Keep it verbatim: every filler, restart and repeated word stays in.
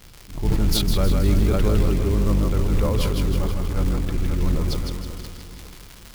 Koblenz zu bleiben, wegen der tollen Region, wenn man da gute Ausschüsse machen kann und die Region dazu.